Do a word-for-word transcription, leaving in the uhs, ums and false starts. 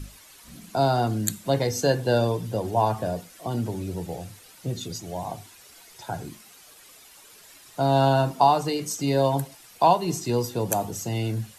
Um, like I said, though, the lockup, unbelievable. It's just locked tight. Um, Oz eight steel. All these steels feel about the same.